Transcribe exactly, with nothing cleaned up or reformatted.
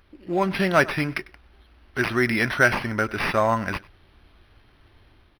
One thing I think is really interesting about this song is